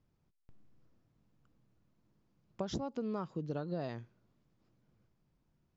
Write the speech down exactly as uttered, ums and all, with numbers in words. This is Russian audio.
пошла ты нахуй дорогая